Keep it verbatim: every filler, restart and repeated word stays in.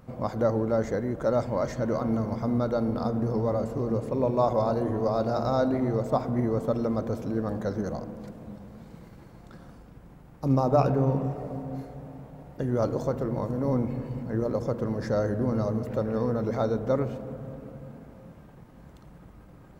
وحده لا شريك له وأشهد أن محمدا عبده ورسوله صلى الله عليه وعلى آله وصحبه وسلم تسليما كثيرا. أما بعد، أيها الأخوة المؤمنون، أيها الأخوة المشاهدون والمستمعون لهذا الدرس،